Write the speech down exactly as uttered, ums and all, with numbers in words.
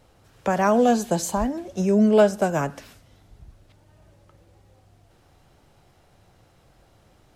Paraules de sant i ungles de gat.